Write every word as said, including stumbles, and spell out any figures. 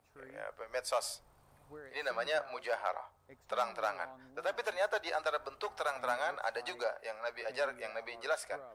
ya, medsos. Ini namanya mujaharah, terang-terangan. Tetapi ternyata di antara bentuk terang-terangan ada juga yang Nabi ajar, yang Nabi jelaskan.